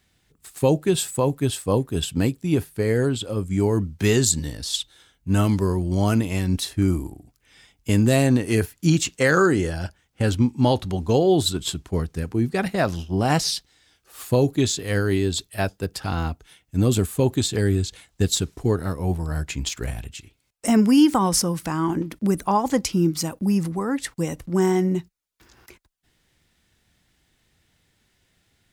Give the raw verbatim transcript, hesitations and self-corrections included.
Focus, focus, focus. Make the affairs of your business number one and two. And then if each area has multiple goals that support that, but we've got to have less focus areas at the top. And those are focus areas that support our overarching strategy. And we've also found with all the teams that we've worked with, when